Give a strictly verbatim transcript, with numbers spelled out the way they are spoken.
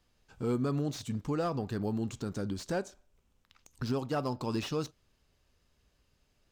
Euh, ma montre, c'est une Polar, donc elle me remonte tout un tas de stats. Je regarde encore des choses.